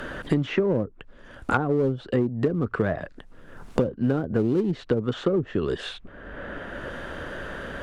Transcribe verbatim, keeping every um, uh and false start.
In short, I was a Democrat, but not the least of a socialist.